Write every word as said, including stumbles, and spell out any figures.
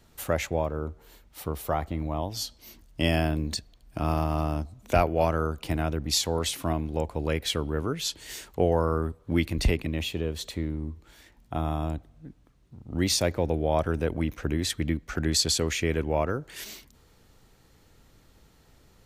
fresh water for fracking wells. And uh, that water can either be sourced from local lakes or rivers, or we can take initiatives to uh, recycle the water that we produce. We do produce associated water.